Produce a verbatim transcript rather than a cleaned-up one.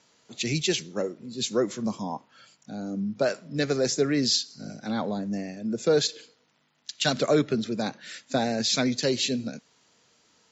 which he just wrote. He just wrote from the heart. Um, but nevertheless, there is uh, an outline there. And the first chapter opens with that uh, salutation, that